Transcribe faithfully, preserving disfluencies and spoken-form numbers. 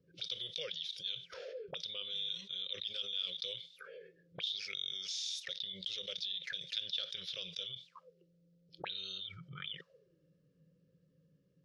że to był polift, nie? A tu mamy oryginalne auto z, z takim dużo bardziej kan- kanciatym frontem.